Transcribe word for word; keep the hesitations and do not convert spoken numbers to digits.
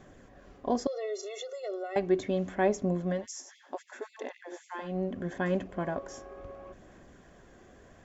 Also, there's usually a lag between price movements of crude and refined refined products.